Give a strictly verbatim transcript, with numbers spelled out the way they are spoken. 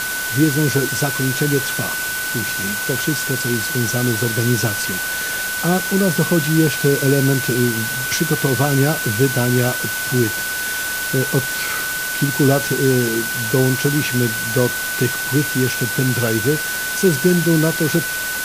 wiedzą, że zakończenie trwa później. To wszystko, co jest związane z organizacją. A u nas dochodzi jeszcze element przygotowania, wydania płyt. Od kilku lat dołączyliśmy do tych płyt jeszcze pendrive'y ze względu na to, że